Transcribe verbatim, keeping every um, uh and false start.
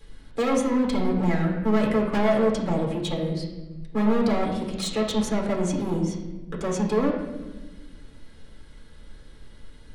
There's the lieutenant now, who might go quietly to bed if he chose, where no doubt he could stretch himself at his ease, but does he do it?